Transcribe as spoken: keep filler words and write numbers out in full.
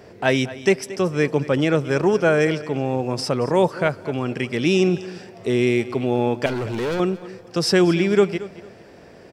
Hay textos de compañeros de ruta de él, como Gonzalo Rojas, como Enrique Lin, eh, como Carlos León. Entonces es un libro que